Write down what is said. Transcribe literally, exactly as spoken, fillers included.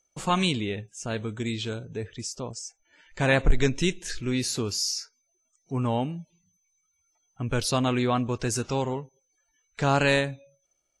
o familie să aibă grijă de Hristos, care a pregătit lui Iisus un om în persoana lui Ioan Botezătorul, care